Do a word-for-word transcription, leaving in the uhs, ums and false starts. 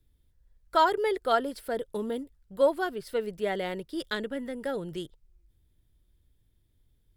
Carmel college for women Goa విశ్వవిద్యాలయానికి అనుబంధంగా ఉంది.